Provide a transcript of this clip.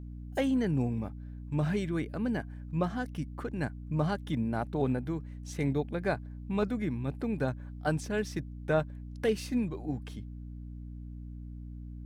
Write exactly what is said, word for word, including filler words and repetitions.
ꯑꯩꯅ ꯅꯣꯡꯃ ꯃꯍꯩꯔꯣꯏ ꯑꯃꯅ ꯃꯍꯥꯛꯀꯤ ꯈꯨꯠꯅ ꯃꯍꯥꯛꯀꯤ ꯅꯥꯇꯣꯟ ꯑꯗꯨ ꯁꯦꯡꯗꯣꯛꯂꯒ ꯃꯗꯨꯒꯤ ꯃꯇꯨꯡꯗ ꯑꯟꯁꯔ ꯁꯤꯠꯇ ꯇꯩꯁꯤꯟꯕ ꯎꯈꯤ꯫